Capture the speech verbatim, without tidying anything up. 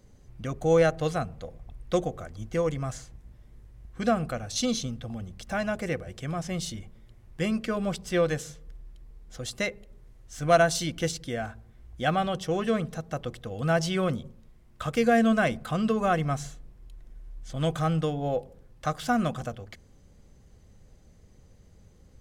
旅行や登山とどこか似ております。普段から心身ともに鍛えなければいけませんし、勉強も必要です。そして素晴らしい景色や山の頂上に立った時と同じようにかけがえのない感動があります。その感動をたくさんの方と